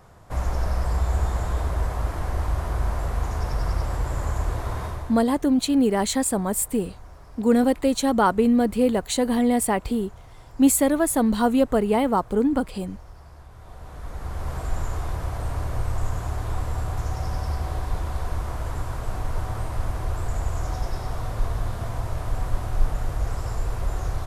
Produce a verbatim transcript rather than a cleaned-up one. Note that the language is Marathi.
मला तुमची निराशा समजतेय. गुणवत्तेच्या बाबींमध्ये लक्ष घालण्यासाठी मी सर्व संभाव्य पर्याय वापरून बघेन.